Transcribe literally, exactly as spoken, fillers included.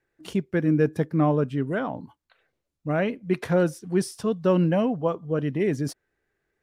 keep it in the technology realm, right? Because we still don't know what, what it is. It's